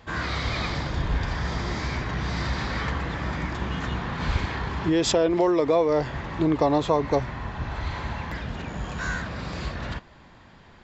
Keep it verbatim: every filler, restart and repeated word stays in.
ये sign board लगा हुआ है ननकाना साहब का।